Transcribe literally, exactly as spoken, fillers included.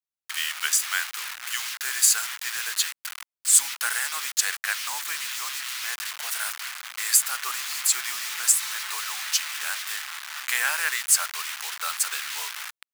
Il vestimento più interessante della città, su un terreno di circa nove milioni di metri quadrati, è stato l'inizio di un investimento lungimirante che ha realizzato l'importanza del luogo.